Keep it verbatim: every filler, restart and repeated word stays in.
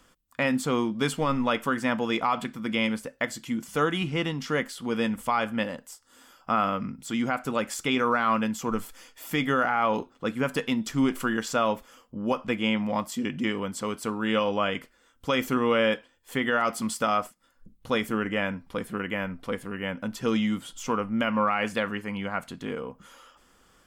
And so this one, like, for example, the object of the game is to execute thirty hidden tricks within five minutes. Um, so you have to, like, skate around and sort of figure out, like, you have to intuit for yourself what the game wants you to do. And so it's a real, like, play through it, figure out some stuff, play through it again, play through it again, play through it again, until you've sort of memorized everything you have to do.